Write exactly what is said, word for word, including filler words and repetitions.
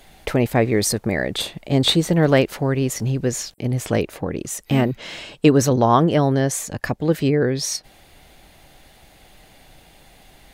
twenty-five years of marriage. And she's in her late forties and he was in his late forties. And it was a long illness, a couple of years.